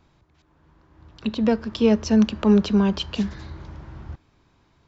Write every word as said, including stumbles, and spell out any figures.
у тебя какие оценки по математике